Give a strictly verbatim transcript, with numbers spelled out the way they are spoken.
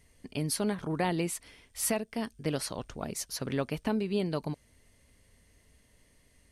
en zonas rurales cerca de los Otways, sobre lo que están viviendo como